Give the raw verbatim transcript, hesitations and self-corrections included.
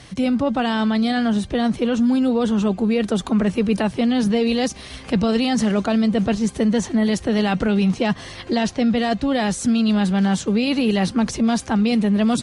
Tiempo para mañana nos esperan cielos muy nubosos o cubiertos con precipitaciones débiles que podrían ser localmente persistentes en el este de la provincia. Las temperaturas mínimas van a subir y las máximas también. Tendremos